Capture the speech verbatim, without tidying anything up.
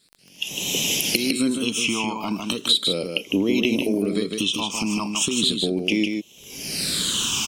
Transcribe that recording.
Even if you're an expert, reading all of it is often not feasible due